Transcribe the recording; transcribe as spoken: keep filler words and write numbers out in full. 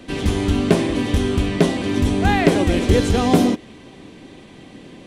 Well, the hits on